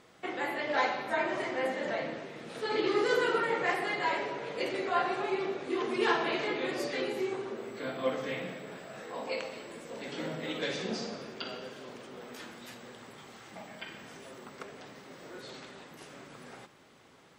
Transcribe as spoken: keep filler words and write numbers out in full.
Invest their time. Why does it invest their time? So the users are going to invest their time is because you know you you we are rated which things you. Out of time. Okay. Thank you. Any questions?